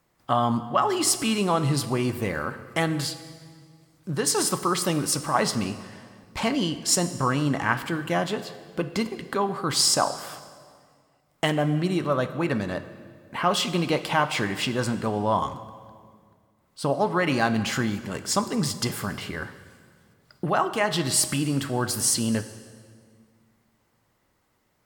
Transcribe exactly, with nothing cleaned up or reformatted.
Um, while he's speeding on his way there, and this is the first thing that surprised me, Penny sent Brain after Gadget, but didn't go herself. And I'm immediately like, wait a minute, how's she going to get captured if she doesn't go along? So already I'm intrigued, like something's different here. While Gadget is speeding towards the scene of